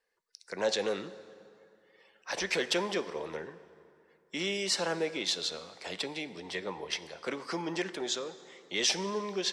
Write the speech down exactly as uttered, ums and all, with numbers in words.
그러나 저는 아주 결정적으로 오늘 이 사람에게 있어서 결정적인 문제가 무엇인가, 그리고 그 문제를 통해서 예수 믿는 것에